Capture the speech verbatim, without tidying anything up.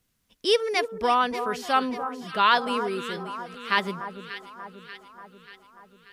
Even if Bronn, for some godly reason, has a